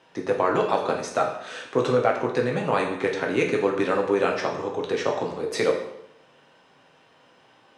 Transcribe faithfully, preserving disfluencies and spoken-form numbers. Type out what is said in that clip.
দিতে পারল আফগানিস্তান। প্রথমে ব্যাট করতে নেমে নয় উইকেট হারিয়ে কেবল বিরানব্বই রান সংগ্রহ করতে সক্ষম হয়েছিল।